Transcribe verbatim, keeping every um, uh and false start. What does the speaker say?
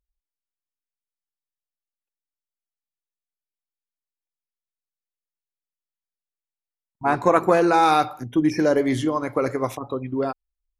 Ma ancora quella, tu dici la revisione, quella che va fatta ogni due anni?